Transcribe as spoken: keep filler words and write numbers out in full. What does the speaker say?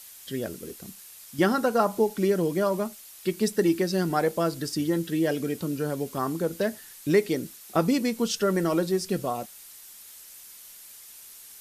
Tree algorithm. यहाँ तक आपको क्लियर हो गया होगा कि किस तरीके से हमारे पास डिसीजन ट्री एल्गोरिथम जो है वो काम करता है। लेकिन अभी भी कुछ टर्मिनोलॉजीज के बाद